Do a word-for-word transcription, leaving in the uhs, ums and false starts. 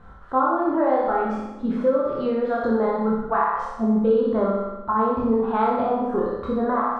Following her advice, he filled the ears of the men with wax and bade them bind him hand and foot to the mast.